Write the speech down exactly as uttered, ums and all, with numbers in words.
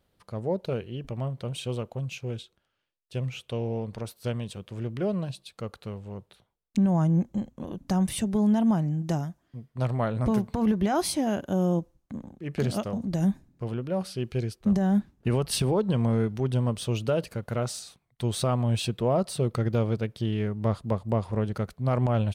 в кого-то, и, по-моему, там все закончилось тем, что он просто заметил эту влюбленность как-то вот. Ну, они, там все было нормально, да. Нормально. По- ты... Повлюблялся. Э- и перестал. Э- да. Повлюблялся и перестал. Да. И вот сегодня мы будем обсуждать как раз ту самую ситуацию, когда вы такие бах-бах-бах, вроде как нормально